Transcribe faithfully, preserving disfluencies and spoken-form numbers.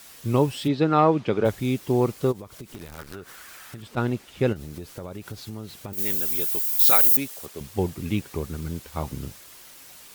نوٚو سیزن آو جغرافیٲیی طور تہٕ وقتہٕ کہِ لحاظٕ ہندوستٲنۍ کھیلن ہٕنٛدِس تواریخس منٛز پننہِ نوعیتُک ساروِی کھۄتہٕ بوٚڑ لیگ ٹورنامنٹ ہاونہٕ۔